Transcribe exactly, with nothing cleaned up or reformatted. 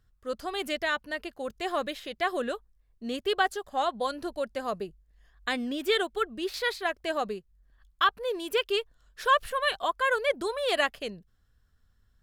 প্রথমে যেটা আপনাকে করতে হবে সেটা হল নেতিবাচক হওয়া বন্ধ করতে হবে আর নিজের ওপর বিশ্বাস রাখতে হবে। আপনি নিজেকে সবসময় অকারণে দমিয়ে রাখেন।